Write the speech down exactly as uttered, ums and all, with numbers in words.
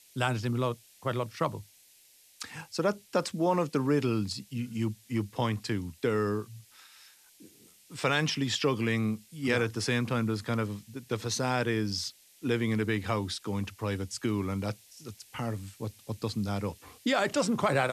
landed him a lot, quite a lot of trouble. So that that's one of the riddles you you, you point to. They're financially struggling, yet yeah. at the same time there's kind of the, the facade is living in a big house, going to private school, and that's that's part of what, what doesn't add up. Yeah, it doesn't quite add